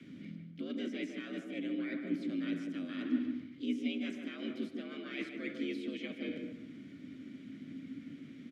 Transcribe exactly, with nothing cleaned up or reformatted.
Todas as salas terão ar-condicionado instalado e sem gastar um tostão a mais, porque isso já foi